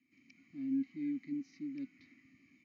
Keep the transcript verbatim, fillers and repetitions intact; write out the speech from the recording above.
and here you can see that